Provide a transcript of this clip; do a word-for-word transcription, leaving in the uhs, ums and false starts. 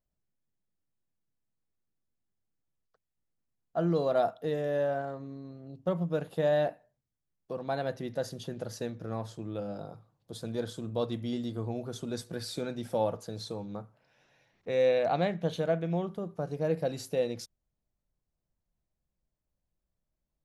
Allora, ehm, proprio perché ormai la mia attività si incentra sempre, no, sul, possiamo dire, sul bodybuilding o comunque sull'espressione di forza, insomma. Eh, a me piacerebbe molto praticare calisthenics.